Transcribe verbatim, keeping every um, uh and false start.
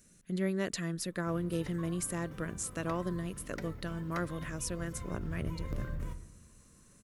And during that time Sir Gawain gave him many sad brunts, that all the knights that looked on marvelled how Sir Launcelot might endure them.